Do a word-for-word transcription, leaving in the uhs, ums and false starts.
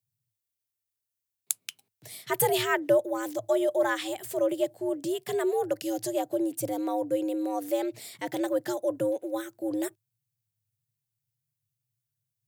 Hatari hando watho oyo urahe bururi gikundi kana mundu kihoto gia kunyitira maundu-ini mothe kana gwika undu wa kuna